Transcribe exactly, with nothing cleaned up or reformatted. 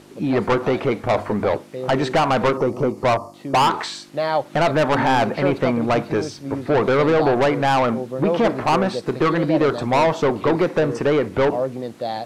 eat a birthday cake puff from Bill. I just got my birthday cake puff box, and I've never had anything like this before. They're available right now, and we can't promise that they're going to be there tomorrow, so go get them today at Bill.